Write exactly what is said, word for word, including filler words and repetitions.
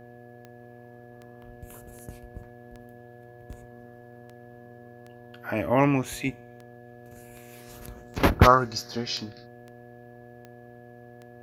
I almost see car registration.